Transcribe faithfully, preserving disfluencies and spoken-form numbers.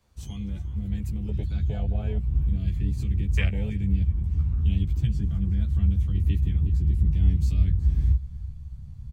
Swung the momentum a little bit back our way. You know, if he sort of gets out early, then you, you know, you're potentially bungling out for under three fifty, and it looks a different game. So.